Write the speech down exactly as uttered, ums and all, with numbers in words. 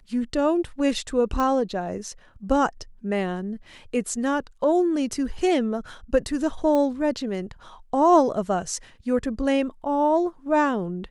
You don't wish to apologize, but, man, it's not only to him, but to the whole regiment, all of us. You're to blame all round.